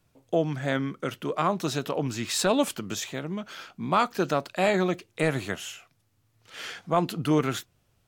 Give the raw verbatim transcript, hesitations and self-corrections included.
om hem ertoe aan te zetten om zichzelf te beschermen, maakte dat eigenlijk erger. Want door er